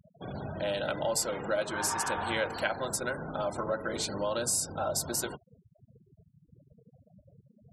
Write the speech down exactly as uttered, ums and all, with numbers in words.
and I'm also a graduate assistant here at the Kaplan Center uh, for Recreation and Wellness, uh, specifically